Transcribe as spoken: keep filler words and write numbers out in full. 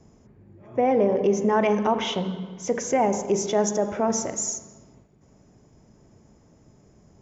Failure is not an option. Success is just a process.